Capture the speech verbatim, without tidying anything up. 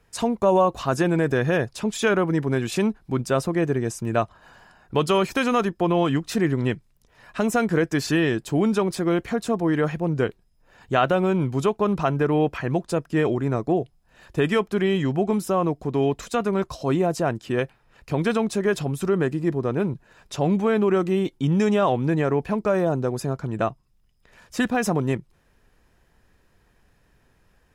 성과와 과제는에 대해 청취자 여러분이 보내주신 문자 소개해드리겠습니다. 먼저 휴대전화 뒷번호 육칠일육 님. 항상 그랬듯이 좋은 정책을 펼쳐 보이려 해본들. 야당은 무조건 반대로 발목 잡기에 올인하고 대기업들이 유보금 쌓아놓고도 투자 등을 거의 하지 않기에 경제정책에 점수를 매기기보다는 정부의 노력이 있느냐 없느냐로 평가해야 한다고 생각합니다. 칠팔삼오 님.